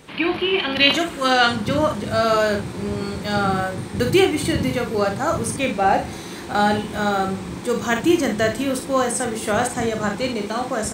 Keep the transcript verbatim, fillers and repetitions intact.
क्योंकि अंग्रेज़ों जो द्वितीय विश्व युद्ध जब हुआ था उसके बाद जो भारतीय जनता थी उसको ऐसा विश्वास था या भारतीय नेताओं को ऐसा